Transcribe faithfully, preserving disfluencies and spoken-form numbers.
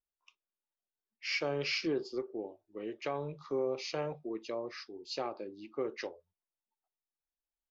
山柿子果为樟科山胡椒属下的一个种。